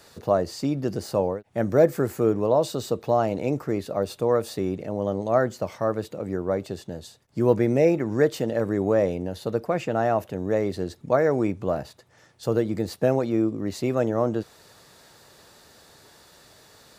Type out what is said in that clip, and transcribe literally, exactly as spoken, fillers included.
Supply seed to the sower, and bread for food will also supply and increase our store of seed and will enlarge the harvest of your righteousness. You will be made rich in every way. Now, so the question I often raise is, why are we blessed? So that you can spend what you receive on your own